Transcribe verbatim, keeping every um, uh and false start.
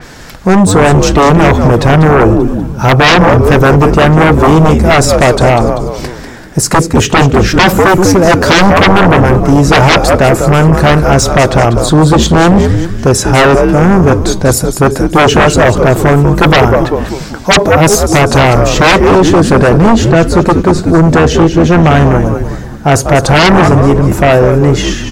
Und so entstehen auch Methanol. Aber man verwendet ja nur wenig Aspartam. Es gibt bestimmte Stoffwechselerkrankungen, wenn man diese hat, darf man kein Aspartam zu sich nehmen, deshalb äh, wird das wird durchaus auch davon gewarnt. Ob Aspartam schädlich ist oder nicht, dazu gibt es unterschiedliche Meinungen. Aspartam ist in jedem Fall nicht